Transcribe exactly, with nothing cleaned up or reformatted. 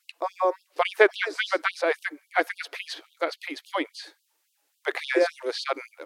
Um, but I think, that's, I think, I think that's Pete's, that's Pete's point. Because yeah. all of a sudden,